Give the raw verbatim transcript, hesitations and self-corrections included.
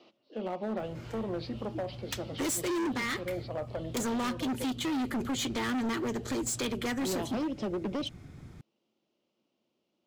Elabora informes y propostas de resolución. This thing in the back is a locking feature. You can push it down and that way the plates stay together. So if you